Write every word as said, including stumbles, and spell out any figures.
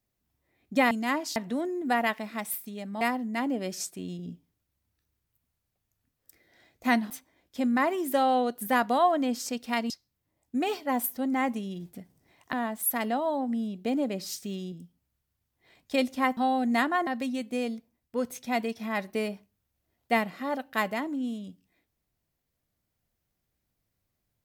گرنش گردون ورق هستی ما در ننوشتی. تنها که مریزاد زبان شکری مهر از تو ندید از سلامی بنوشتی. کلکت ها نه منبع دل بتکده کرده در هر قدمی